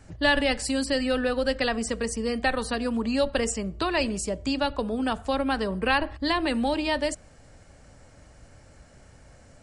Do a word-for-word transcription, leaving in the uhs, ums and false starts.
La reacción se dio luego de que la vicepresidenta Rosario Murillo presentó la iniciativa como una forma de honrar la memoria de